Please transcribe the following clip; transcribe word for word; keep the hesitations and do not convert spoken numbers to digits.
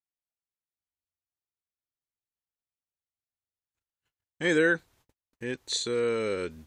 Hey there, it's uh,